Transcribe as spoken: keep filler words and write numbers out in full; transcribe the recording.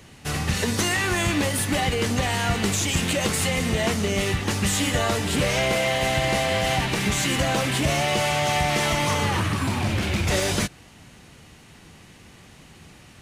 The room is spreading round and she cooks in the name, but she don't care, she don't care.